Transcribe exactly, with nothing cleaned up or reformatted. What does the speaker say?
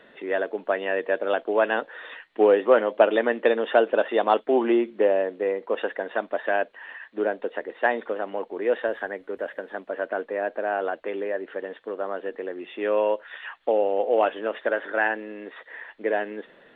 si ve a la companyia de teatre La Cubana, pues, bueno, parlem entre nosaltres i amb el públic de, de coses que ens han passat durant tots aquests anys, coses molt curioses, anècdotes que ens han passat al teatre, a la tele, a diferents programes de televisió, o, o els nostres grans, grans